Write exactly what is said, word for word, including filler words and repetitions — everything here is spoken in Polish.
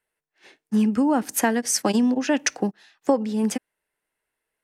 Nie była wcale w swoim łóżeczku, w objęciach